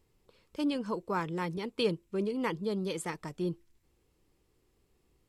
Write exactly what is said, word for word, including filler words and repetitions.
Thế nhưng hậu quả là nhãn tiền với những nạn nhân nhẹ dạ cả tin.